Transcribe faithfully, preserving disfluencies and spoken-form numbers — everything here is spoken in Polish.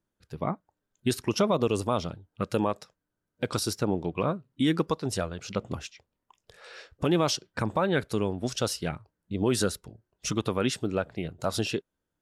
perspektywa jest kluczowa do rozważań na temat ekosystemu Google'a i jego potencjalnej przydatności. Ponieważ kampania, którą wówczas ja i mój zespół przygotowaliśmy dla klienta, w sensie